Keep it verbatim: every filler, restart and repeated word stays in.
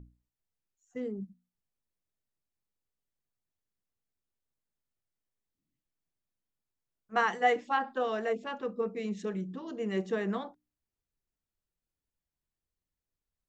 Sí, ma l'hai fatto, l'hai fatto proprio in solitudine, cioè non...